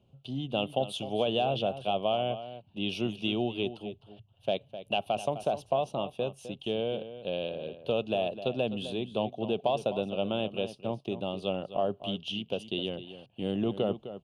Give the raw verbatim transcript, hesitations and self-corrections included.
puis dans le fond, tu voyages à travers des jeux vidéo rétro. Fait que la façon que ça se passe, en fait, c'est que euh, tu as de la, t'as de la musique. Donc, au départ, ça donne vraiment l'impression que tu es dans un R P G parce qu'il y a un, il y a un look un,